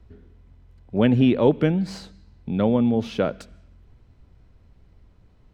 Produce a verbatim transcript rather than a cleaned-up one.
When he opens, no one will shut.